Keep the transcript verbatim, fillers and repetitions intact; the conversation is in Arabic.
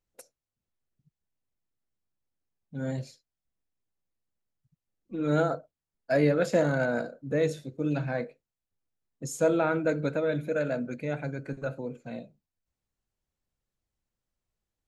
ماشي. لا. أي يا باشا، دايس في كل حاجة. السلة عندك بتابع الفرقة الأمريكية، حاجة كده فوق الخيال.